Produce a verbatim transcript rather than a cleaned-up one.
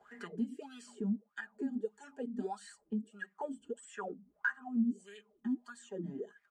À définition, un cœur de compétence est une construction harmonisée intentionnelle.